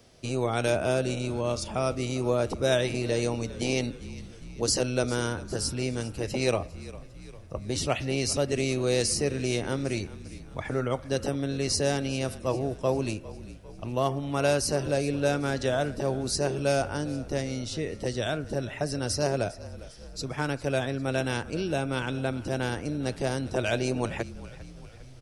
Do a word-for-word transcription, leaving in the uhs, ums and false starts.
وعلى آله وأصحابه وأتباعه إلى يوم الدين وسلم تسليما كثيرا. رب اشرح لي صدري ويسر لي أمري واحلل عقدة من لساني يفقه قولي. اللهم لا سهل إلا ما جعلته سهلا، أنت إن شئت جعلت الحزن سهلا. سبحانك لا علم لنا إلا ما علمتنا إنك أنت العليم الحكيم.